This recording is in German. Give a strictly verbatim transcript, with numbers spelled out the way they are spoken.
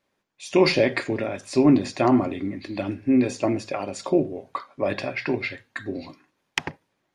Stoschek wurde als Sohn des damaligen Intendanten des Landestheaters Coburg, Walter Stoschek, geboren.